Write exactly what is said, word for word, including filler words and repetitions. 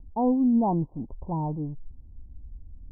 Oh, nonsense, Cloudy.